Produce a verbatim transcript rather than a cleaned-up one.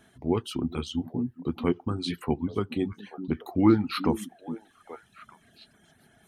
Labor zu untersuchen, betäubt man sie vorübergehend mit Kohlenstoffen.